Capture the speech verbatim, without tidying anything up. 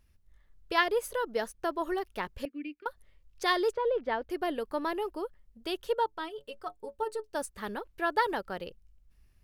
ପ୍ୟାରିସ୍‌ର ବ୍ୟସ୍ତବହୁଳ କ୍ୟାଫେଗୁଡ଼ିକ ଚାଲି ଚାଲି ଯାଉଥିବା ଲୋକମାନଙ୍କୁ ଦେଖିବା ପାଇଁ ଏକ ଉପଯୁକ୍ତ ସ୍ଥାନ ପ୍ରଦାନ କରେ।